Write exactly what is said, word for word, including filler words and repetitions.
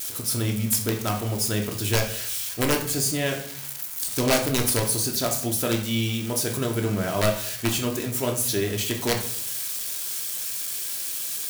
jako co nejvíc být nápomocnej, protože ono je přesně tohle jako něco, co si třeba spousta lidí moc jako neuvědomuje, ale většinou ty influenceri ještě jako